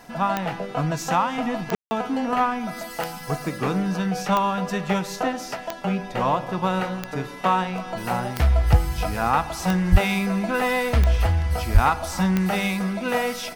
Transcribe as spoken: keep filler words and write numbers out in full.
pie on the side of good and right. With the guns and swords of justice, we taught the world to fight like Japs and English, Japs and English.